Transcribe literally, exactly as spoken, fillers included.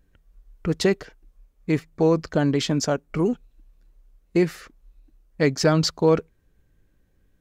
To check if both conditions are true, if exam score